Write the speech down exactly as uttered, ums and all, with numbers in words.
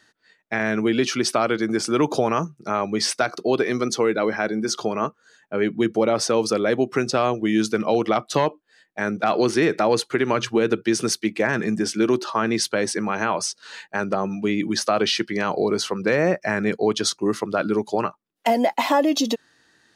And we literally started in this little corner. Um, we stacked all the inventory that we had in this corner. And we, we bought ourselves a label printer. We used an old laptop. And that was it. That was pretty much where the business began, in this little tiny space in my house. And um, we, we started shipping out orders from there, and it all just grew from that little corner. And how did you do